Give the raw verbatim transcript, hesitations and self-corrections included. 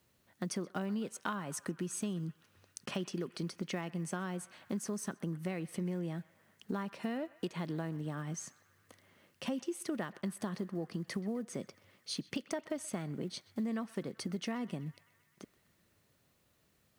until only its eyes could be seen. Katie looked into the dragon's eyes and saw something very familiar. Like her, it had lonely eyes. Katie stood up and started walking towards it. She picked up her sandwich and then offered it to the dragon.